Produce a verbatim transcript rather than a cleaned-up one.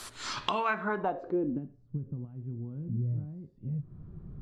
Oh, I've heard that's good. That's with Elijah Wood, yes, right? Yes.